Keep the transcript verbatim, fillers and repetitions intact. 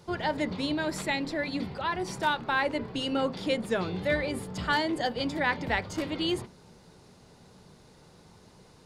Of the B M O Center, you've got to stop by the B M O Kids Zone. There is tons of interactive activities.